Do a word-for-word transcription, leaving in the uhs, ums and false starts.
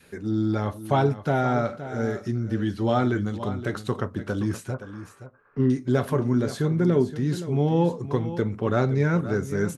la falta eh, individual en el contexto capitalista y la formulación del autismo contemporánea desde